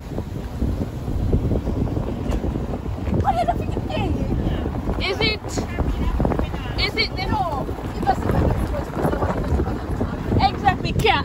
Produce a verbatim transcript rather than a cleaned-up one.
Is it? Is it? Exactly, cat.